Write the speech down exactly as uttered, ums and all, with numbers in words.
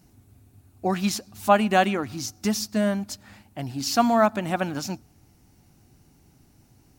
Or he's fuddy-duddy, or he's distant, and he's somewhere up in heaven and doesn't